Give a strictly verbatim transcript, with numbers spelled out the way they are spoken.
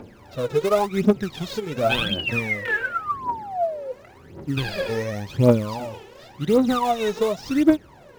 자, 되돌아오기 선택 좋습니다. 네. 네. 네, 네, 좋아요. 이런 상황에서 쓰리백